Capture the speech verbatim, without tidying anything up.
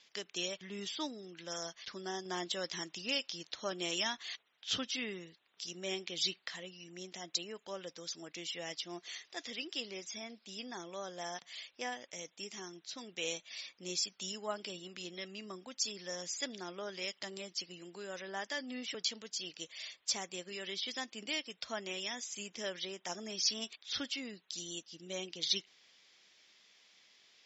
급대 류송了图南南教堂第个托呢呀出去几面个日卡的渔民他只有过了都是我最需要穷但他人给了钱地拿落了呀呃地堂冲别那些地王个因比那民蒙古籍了什拿落来刚个这个用过要了但女学全部几个差点个要的学生顶的个托呢呀西特热当那些出去几几面个日